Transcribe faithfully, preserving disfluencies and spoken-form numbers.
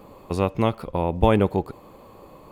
sorozatnak a bajnokok